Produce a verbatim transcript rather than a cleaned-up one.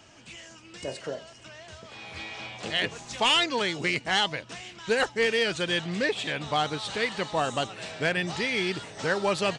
That's correct. And finally, we have it. There it is, an admission by the State Department that indeed there was a